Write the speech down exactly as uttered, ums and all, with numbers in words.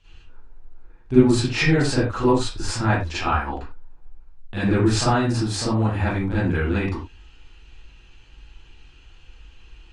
There was a chair set close beside the child, and there were signs of someone having been there lately.